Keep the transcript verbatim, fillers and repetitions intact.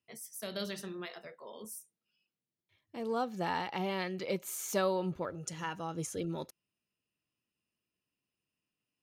So those are some of my other goals. I love that. And it's so important to have obviously multiple